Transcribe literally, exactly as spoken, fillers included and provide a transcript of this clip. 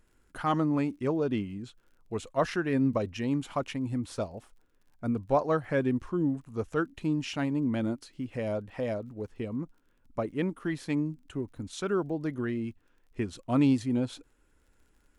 commonly ill at ease, was ushered in by James Hutching himself, and the butler had improved the thirteen shining minutes he had had with him by increasing to a considerable degree his uneasiness